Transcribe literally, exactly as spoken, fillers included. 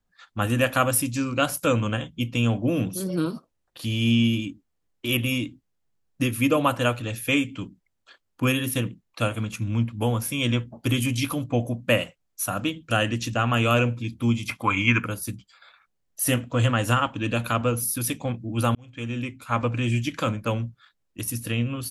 mas ele acaba se desgastando, né? E tem alguns Uhum. que ele, devido ao material que ele é feito, por ele ser teoricamente muito bom assim, ele prejudica um pouco o pé, sabe? Para ele te dar maior amplitude de corrida, para você se correr mais rápido, ele acaba, se você com- usar muito ele, ele acaba prejudicando. Então, esses treinos